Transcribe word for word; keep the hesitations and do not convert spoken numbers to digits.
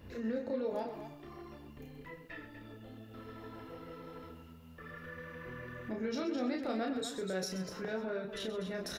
le colorant. Donc le jaune j'en mets pas mal parce que bah, c'est une couleur euh, qui revient très